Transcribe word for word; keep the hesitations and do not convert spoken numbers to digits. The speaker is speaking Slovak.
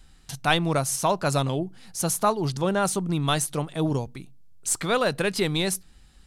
Teimuras Salkazanov sa stal už dvojnásobným majstrom Európy. Skvelé tretie miesto